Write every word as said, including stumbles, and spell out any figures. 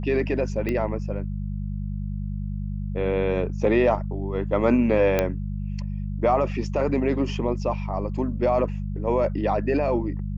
كده كده سريع مثلا. آه سريع، وكمان آه بيعرف يستخدم رجله الشمال صح على طول، بيعرف اللي هو يعدلها